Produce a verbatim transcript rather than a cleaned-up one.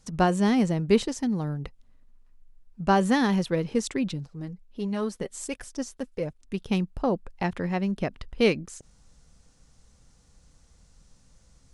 Bazin is ambitious and learned. Bazin has read history, gentlemen. He knows that Sixtus the Fifth became pope after having kept pigs.